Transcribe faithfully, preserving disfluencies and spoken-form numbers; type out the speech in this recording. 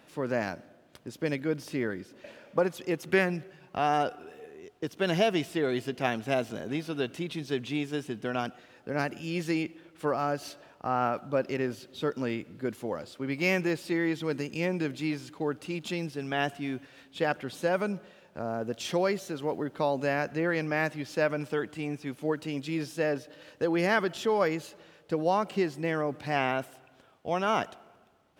for that. It's been a good series. But it's it's been uh, it's been a heavy series at times, hasn't it? These are the teachings of Jesus. They're not they're not easy for us, uh, but it is certainly good for us. We began this series with the end of Jesus' core teachings in Matthew chapter seven. Uh, the choice is what we call that. There in Matthew seven, thirteen through fourteen, Jesus says that we have a choice to walk his narrow path or not.